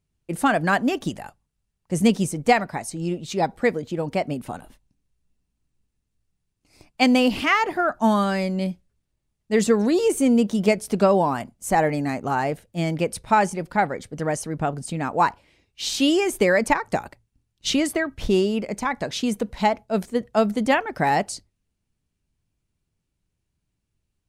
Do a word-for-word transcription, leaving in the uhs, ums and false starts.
Made fun of, not Nikki, though, because Nikki's a Democrat, so you, she got privilege. You don't get made fun of. And they had her on. There's a reason Nikki gets to go on Saturday Night Live and gets positive coverage, but the rest of the Republicans do not. Why? She is their attack dog. She is their paid attack dog. She's the pet of the of the Democrats.